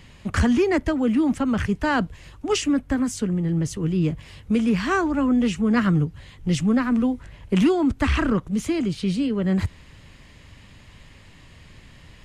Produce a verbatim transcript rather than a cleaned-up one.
وخلينا تو اليوم فما خطاب مش من التنصل من المسؤولية، من اللي هاوروا نجموا نعملوا نجموا نعملوا اليوم تحرك مثالي يجي وانا